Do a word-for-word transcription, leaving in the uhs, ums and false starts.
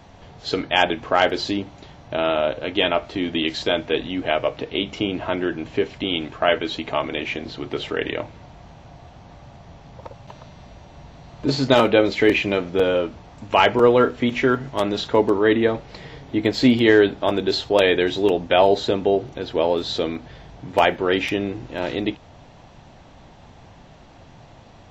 some added privacy. Uh, again, up to the extent that you have up to one thousand eight hundred fifteen privacy combinations with this radio. This is now a demonstration of the VibraAlert feature on this Cobra radio. You can see here on the display there's a little bell symbol as well as some vibration uh, indicators.